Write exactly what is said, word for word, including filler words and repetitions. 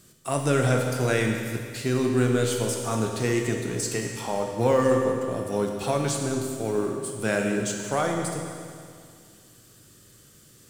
Others have claimed that the pilgrimage was undertaken to escape hard work or to avoid punishment for various crimes.